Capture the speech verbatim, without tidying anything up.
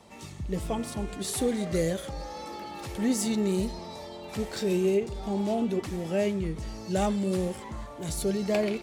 Les femmes sont plus solidaires, plus unies pour créer un monde où règne l'amour, la solidarité.